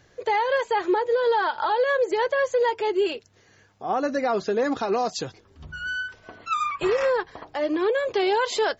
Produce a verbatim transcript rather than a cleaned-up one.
تورس احمد لالا آلم زیاد حوصله کدی. آله دیگه حوصله‌ام خلاص شد. اینا نانم تیار شد.